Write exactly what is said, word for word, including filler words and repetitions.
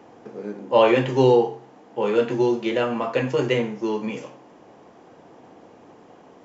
or you want to go or you want to go Geylang makan first then go meet